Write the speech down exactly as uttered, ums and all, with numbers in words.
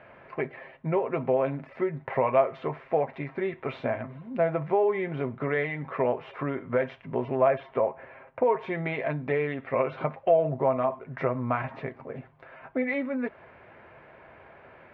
Like notable in food products of forty-three percent. Now the volumes of grain, crops, fruit, vegetables, livestock, poultry, meat and dairy products have all gone up dramatically. I mean, even the